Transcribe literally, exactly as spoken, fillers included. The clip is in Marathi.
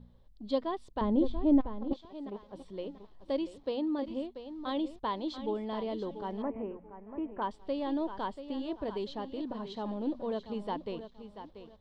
जगात स्पॅनिश हे नाव असले तरी स्पेनमध्ये आणि स्पॅनिश बोलणाऱ्या लोकांमध्ये ती कास्तेयानो कास्तिये प्रदेशातील भाषा म्हणून ओळखली जाते.